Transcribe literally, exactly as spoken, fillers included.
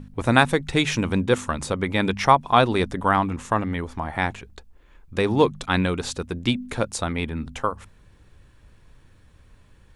With an affectation of indifference, I began to chop idly at the ground in front of me with my hatchet. They looked, I noticed, at the deep cuts I made in the turf.